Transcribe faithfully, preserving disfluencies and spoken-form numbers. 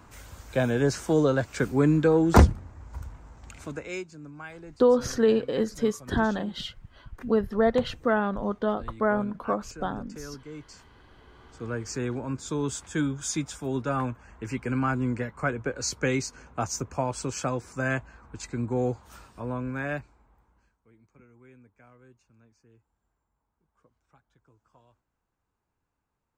Again, it is full electric windows. For the age and the mileage, dorsally is his tannish, with reddish brown or dark brown crossbands. So like say, once those two seats fold down, if you can imagine, you get quite a bit of space. That's the parcel shelf there, which can go along there. Or you can put it away in the garage, and like say, practical car.